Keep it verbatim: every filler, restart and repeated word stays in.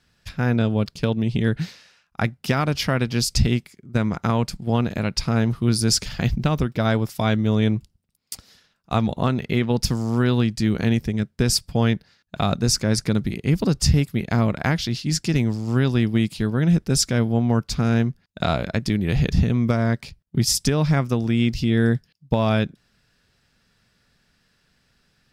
kind of what killed me here. I gotta try to just take them out one at a time. Who is this guy? Another guy with five million. I'm unable to really do anything at this point. Uh, this guy's going to be able to take me out. Actually, he's getting really weak here. We're going to hit this guy one more time. Uh, I do need to hit him back. We still have the lead here, but